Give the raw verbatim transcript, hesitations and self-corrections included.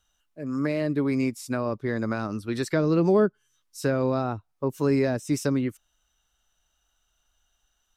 And man, do we need snow up here in the mountains. We just got a little more. So uh, hopefully uh, see some of you.